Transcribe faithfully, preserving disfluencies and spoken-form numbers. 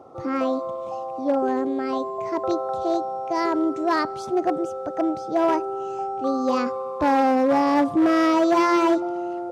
pie. You're my cupcake, gumdrop, snickums, pickums. You're the apple of my eye.